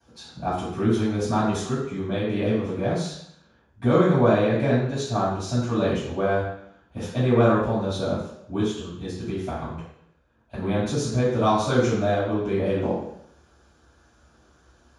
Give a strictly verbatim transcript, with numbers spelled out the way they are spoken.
After perusing this manuscript, you may be able to guess, going away again this time to Central Asia, where, if anywhere upon this earth, wisdom is to be found, and we anticipate that our sojourn there will be a long